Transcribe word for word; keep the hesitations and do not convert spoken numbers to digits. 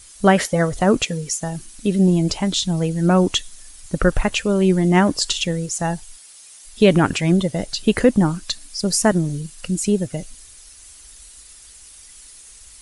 life there without Teresa, even the intentionally remote, the perpetually renounced Teresa. He had not dreamed of it. He could not, so suddenly, conceive of it.